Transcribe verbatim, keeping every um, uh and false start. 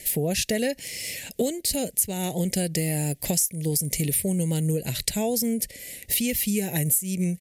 vorstelle. Und zwar unter der kostenlosen Telefonnummer null acht tausend vier vier eins sieben